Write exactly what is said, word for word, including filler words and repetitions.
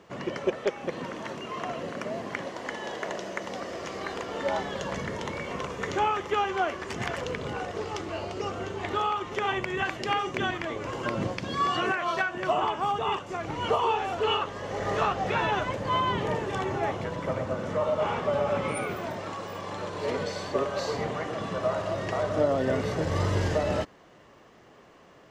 Go, Jamie! Go, Jamie! Let's go, Jamie! Relax, Daniel! Go, hold it, Jamie! Go, stop! Stop, go! Six. Where are you?